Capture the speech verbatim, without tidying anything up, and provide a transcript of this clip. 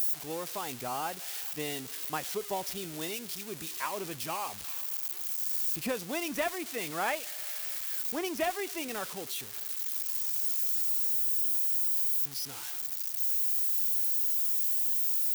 glorifying God, then my football team winning, he would be out of a job. Because winning's everything, right? Winning's everything in our culture. It's not.